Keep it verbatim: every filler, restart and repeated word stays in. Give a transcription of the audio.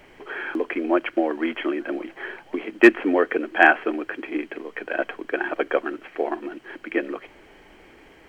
looking much more regionally than we, we did some work in the past, and we'll continue to look at that. We're going to have a governance forum and begin looking